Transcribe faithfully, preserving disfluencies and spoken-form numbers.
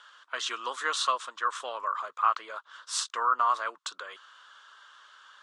As you love yourself and your father, Hypatia, stir not out today.